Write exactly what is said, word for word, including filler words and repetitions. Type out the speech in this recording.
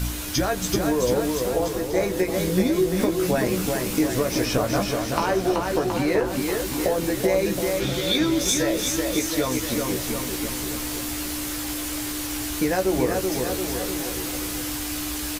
judge the world on the day that you proclaim is Rosh Hashanah. I will forgive on the day you say it's Yom Kippur. In other words,